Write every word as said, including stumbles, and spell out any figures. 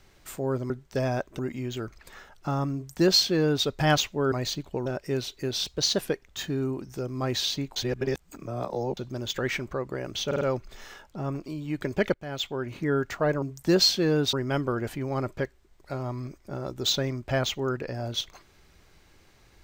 for the, that the root user. Um, this is a password MySQL is is specific to the MySQL uh, administration program. So um, you can pick a password here. Try to. This is remembered if you want to pick um, uh, the same password as